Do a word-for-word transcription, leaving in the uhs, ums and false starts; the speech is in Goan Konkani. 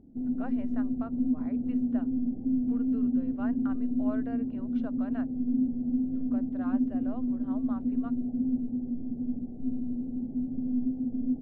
म्हाका हें सांगपाक वायट दिसता, पूण दुर्दैवान आमी ऑर्डर घेवंक शकनात. तुका त्रास जालो म्हूण हांव माफी मागतां.